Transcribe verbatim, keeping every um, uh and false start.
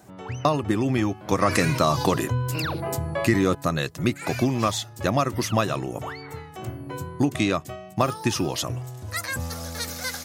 Albi Lumiukko rakentaa kodin. Kirjoittaneet Mikko Kunnas ja Markus Majaluoma. Lukija Martti Suosalo.